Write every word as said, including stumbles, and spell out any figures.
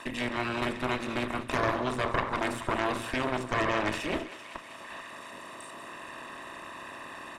de leitura de livro que ela usa para poder escolher os filmes que ela vai assistir?